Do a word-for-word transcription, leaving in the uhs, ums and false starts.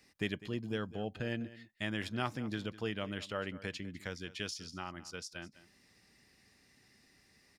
They depleted their bullpen, and there's nothing to deplete on their starting pitching because it just is non-existent.